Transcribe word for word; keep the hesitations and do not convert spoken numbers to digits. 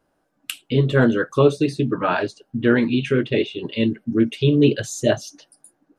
Interns are closely supervised during each rotation and routinely assessed.